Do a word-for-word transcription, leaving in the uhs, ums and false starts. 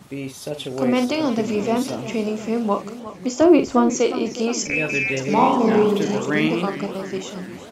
Commenting on the revamped training framework, Mister Ritz once said it gives more holistic organization.